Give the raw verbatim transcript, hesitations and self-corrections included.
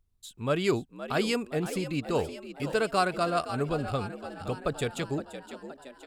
మరియు ఐఎంఎన్సిటీతో ఇతర కారకాల అనుబంధం గొప్ప చర్చకు